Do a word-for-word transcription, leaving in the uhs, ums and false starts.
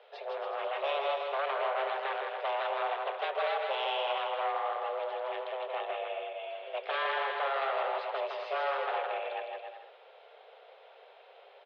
de canto, de musicalización, para que